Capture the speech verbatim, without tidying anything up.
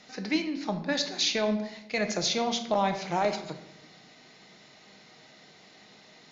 Ferdwinen fan it busstasjon kin it Stasjonsplein frij fan ferkear.